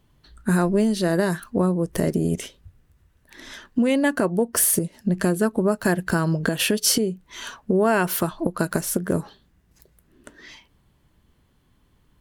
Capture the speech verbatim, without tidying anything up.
ahabw'enjara waaba otariire. Mbwenu akabokisi nikaza kuba kari ka mugasho ki waafa okakasigaho.